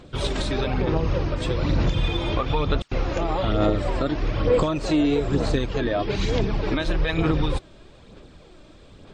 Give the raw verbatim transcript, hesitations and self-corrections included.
Season में अच्छे और बहुत अच्छे। सर कौन सी से खेले आप? मैं सर बेंगलुरु बुल्स